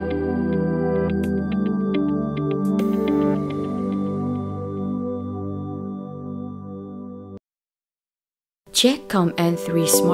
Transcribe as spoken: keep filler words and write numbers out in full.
Check COM N three Smart